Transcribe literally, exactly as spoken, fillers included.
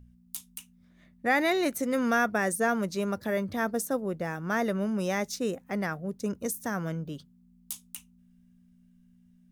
Ranar Litinin ma ba za mu je makaranta ba saboda malaminmu ya ce ana hutun Easter Monday.